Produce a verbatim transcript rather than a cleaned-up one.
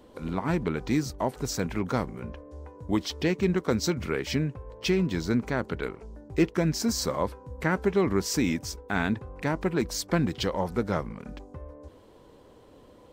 liabilities of the central government, which take into consideration changes in capital. It consists of capital receipts and capital expenditure of the government.